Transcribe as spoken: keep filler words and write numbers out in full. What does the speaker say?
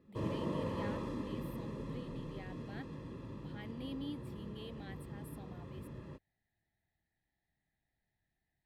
धेरै निर्यात हुने समुद्री निर्यातमा भान्नेमी झिङ्गे माछा समावेश